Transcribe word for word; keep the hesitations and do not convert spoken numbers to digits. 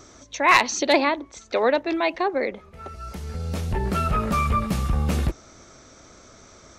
It's trash that I had it stored up in my cupboard.